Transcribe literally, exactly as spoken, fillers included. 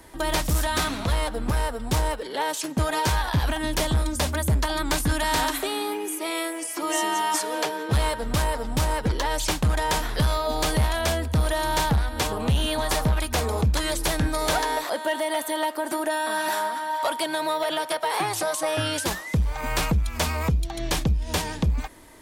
Temperatura, mueve, mueve, mueve la cintura. Abran el telón, se presenta la más dura. Sin censura, Sin censura. Mueve, mueve, mueve la cintura. Flow de altura. Conmigo es de fábrica, lo tuyo está en duda. Hoy perderás la cordura. ¿Por qué no mover lo que para eso se hizo?